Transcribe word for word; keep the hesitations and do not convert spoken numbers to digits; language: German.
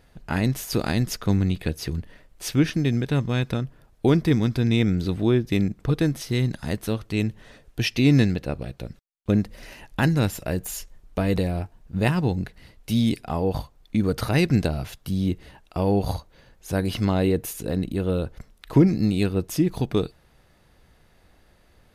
eins zu eins Kommunikation zwischen den Mitarbeitern und dem Unternehmen, sowohl den potenziellen als auch den bestehenden Mitarbeitern. Und anders als bei der Werbung, die auch übertreiben darf, die auch, sage ich mal, jetzt eine, ihre Kunden, ihre Zielgruppe